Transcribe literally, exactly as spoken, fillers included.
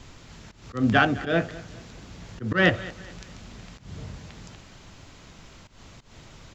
from Dunkirk to Brest.